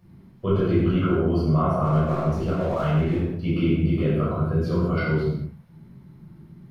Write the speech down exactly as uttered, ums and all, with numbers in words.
Unter den rigorosen Maßnahmen waren sicher auch einige, die gegen die Genfer Konvention verstoßen.